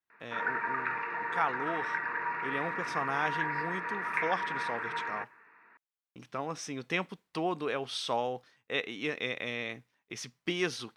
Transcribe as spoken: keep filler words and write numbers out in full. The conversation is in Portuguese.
É, o, o calor, ele é um personagem muito forte no Sol Vertical. Então, assim, o tempo todo é o sol, é, é, é, é esse peso